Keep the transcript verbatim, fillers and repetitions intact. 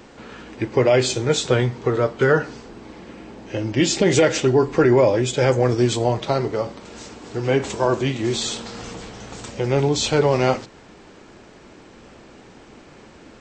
You put ice in this thing, put it up there, and these things actually work pretty well. I used to have one of these a long time ago. They're made for R V use. And then let's head on out.